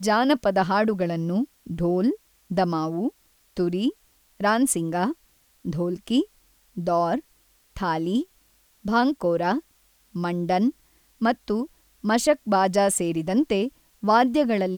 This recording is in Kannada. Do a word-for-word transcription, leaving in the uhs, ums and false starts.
ಜಾನಪದ ಹಾಡುಗಳನ್ನು ಢೋಲ್, ದಮಾವು, ತುರಿ, ರಾನ್ಸಿಂಗಾ, ಧೋಲ್ಕಿ, ದೌರ್, ಥಾಲಿ, ಭಾಂಕೋರಾ, ಮಂಡನ್ ಮತ್ತು ಮಶಕ್ಬಾಜಾ ಸೇರಿದಂತೆ ವಾದ್ಯಗಳಲ್ಲಿ